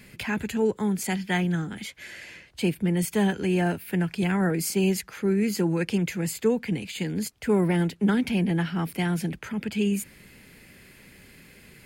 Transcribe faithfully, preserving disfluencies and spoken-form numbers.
capital on Saturday night. Chief Minister Leah Finocchiaro says crews are working to restore connections to around nineteen thousand five hundred properties